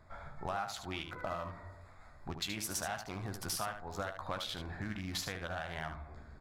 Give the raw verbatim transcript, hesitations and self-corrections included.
last week um, with Jesus asking his disciples that question, who do you say that I am?